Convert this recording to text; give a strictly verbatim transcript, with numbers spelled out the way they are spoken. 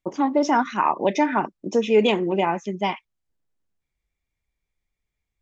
我看非常好，我正好就是有点无聊现在。